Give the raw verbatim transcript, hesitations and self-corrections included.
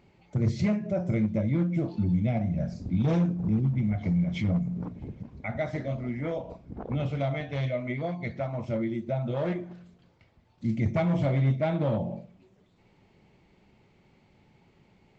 trescientas treinta y ocho luminarias L E D de última generación. Acá se construyó no solamente el hormigón que estamos habilitando hoy, y que estamos habilitando